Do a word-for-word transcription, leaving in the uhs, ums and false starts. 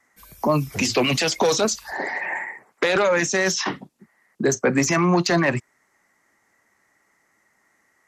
conquistó muchas cosas, pero a veces desperdician mucha energía